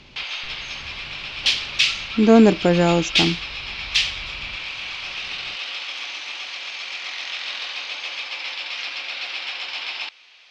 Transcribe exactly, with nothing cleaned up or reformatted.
Донор, пожалуйста.